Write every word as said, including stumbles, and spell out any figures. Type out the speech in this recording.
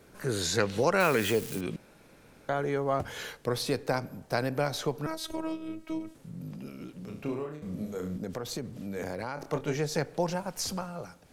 Zvoral, že Káliová prostě ta, ta nebyla schopná skoro tu, tu roli prostě hrát, protože se pořád smála.